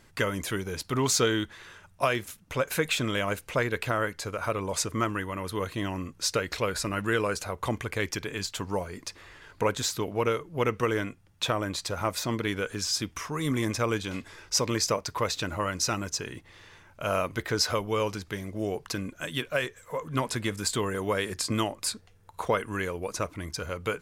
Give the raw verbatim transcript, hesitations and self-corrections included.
going through this, but also I've pl- fictionally I've played a character that had a loss of memory when I was working on Stay Close, and I realised how complicated it is to write. But I just thought, what a what a brilliant challenge to have somebody that is supremely intelligent suddenly start to question her own sanity. Uh, because her world is being warped, and uh, you, I, not to give the story away, it's not quite real what's happening to her, but